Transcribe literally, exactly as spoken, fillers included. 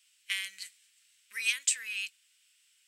And re-entry